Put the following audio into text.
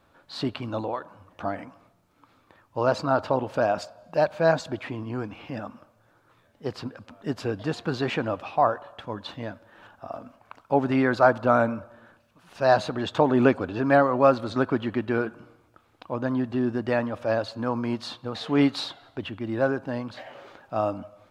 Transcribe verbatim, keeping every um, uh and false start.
seeking the Lord, praying. Well, that's not a total fast. That fast is between you and Him. It's a, it's a disposition of heart towards Him. Um, over the years, I've done fasts that were just totally liquid. It didn't matter what it was. If it was liquid, you could do it. Or then you do the Daniel fast, no meats, no sweets, but you could eat other things. Um,